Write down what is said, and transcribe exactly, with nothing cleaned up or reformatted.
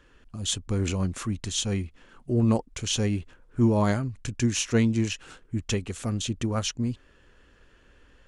I suppose I'm free to say, or not to say, who I am to two strangers who take a fancy to ask me.